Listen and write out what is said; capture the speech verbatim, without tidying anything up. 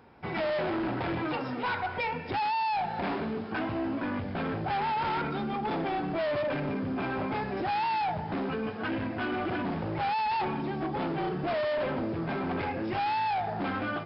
Just like a picture.